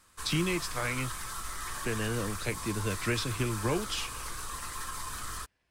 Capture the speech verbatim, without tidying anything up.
teenage-drenge, blandt andet omkring det, der hedder Dresser Hill Road.